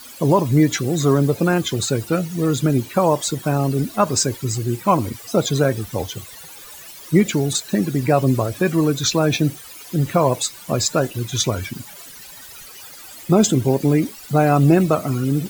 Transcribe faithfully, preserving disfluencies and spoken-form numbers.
A lot of mutuals are in the financial sector, whereas many co-ops are found in other sectors of the economy, such as agriculture. Mutuals tend to be governed by federal legislation and co-ops by state legislation. Most importantly, they are member-owned